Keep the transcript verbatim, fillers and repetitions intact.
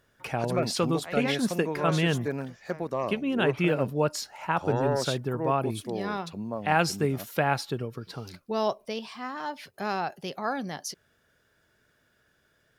calories. So those patients that come in, give me an idea of what's happened inside their body yeah. as they've fasted over time. Well, they have, uh, they are in that situation.